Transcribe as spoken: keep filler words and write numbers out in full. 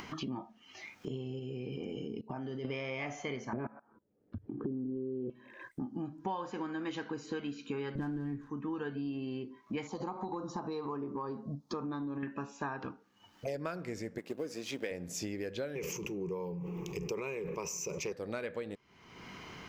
ultimo, e quando deve essere sarà. Quindi un po' secondo me c'è questo rischio, viaggiando nel futuro, di, di essere troppo consapevoli poi tornando nel passato. Eh, ma anche se, perché poi se ci pensi, viaggiare nel futuro e tornare nel passato, cioè tornare poi nel